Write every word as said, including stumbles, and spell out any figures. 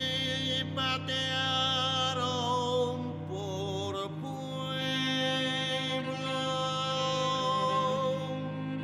patearon por